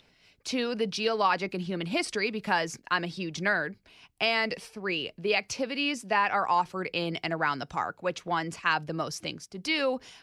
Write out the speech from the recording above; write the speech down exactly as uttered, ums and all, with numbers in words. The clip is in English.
Two, the geologic and human history, because I'm a huge nerd. And three, the activities that are offered in and around the park, which ones have the most things to do.